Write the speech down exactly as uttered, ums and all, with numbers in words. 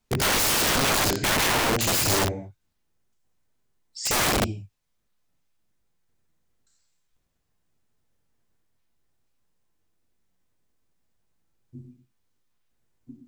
muchísimo. Sí.